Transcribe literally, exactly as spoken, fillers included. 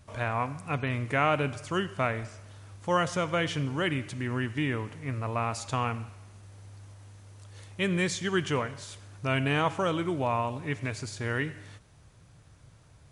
power are being guarded through faith for our salvation ready to be revealed in the last time. In this you rejoice, though now for a little while, if necessary,